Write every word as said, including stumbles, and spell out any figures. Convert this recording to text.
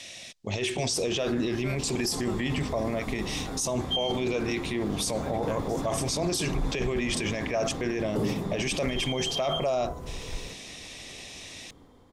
Responsa- eu já li muito sobre esse vídeo, falando, né, que são povos ali que são a, a função desses grupos terroristas, né, criados pelo Irã é justamente mostrar para